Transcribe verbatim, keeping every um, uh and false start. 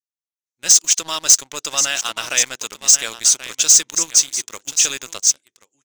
Dnes už to máme zkompletované a nahrajeme to do nízkého bisu pro časy budoucí i pro účely dotací.